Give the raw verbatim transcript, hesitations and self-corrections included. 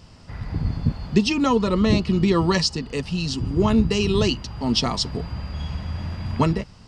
Did you know that a man can be arrested if he's one day late on child support? One day.